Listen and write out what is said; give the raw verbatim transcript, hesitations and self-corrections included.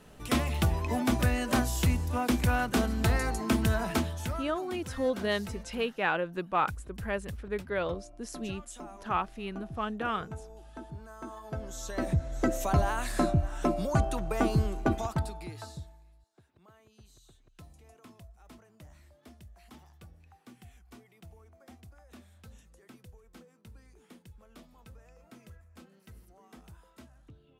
He only told them to take out of the box the present for the girls, the sweets, toffee, and the fondants.